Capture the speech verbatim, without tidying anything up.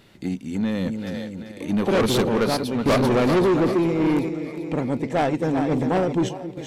Είναι, είναι, είναι χώρος σε χώρες. Και ο Βαγγέλης, γιατί πραγματικά ήταν μια εβδομάδα που